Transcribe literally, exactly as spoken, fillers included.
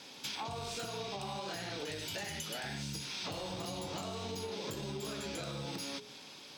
all so tall and with that crack. Ho, ho, ho, who would go?